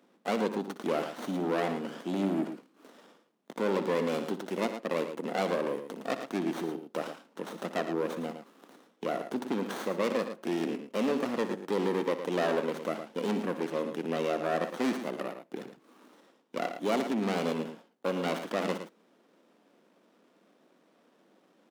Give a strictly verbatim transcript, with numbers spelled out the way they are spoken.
Aivotutkija Yuan Liu kollegoineen tutki rapparoittun aivoalueiden aktiivisuutta tuossa takavuosina, ja tutkimuksessa verrattiin ennalta harjoitettujen lyrikoiden laulamista ja improvisointiin nojaavaa freestyle-rappia. Ja jälkimmäinen on näistä kahdesta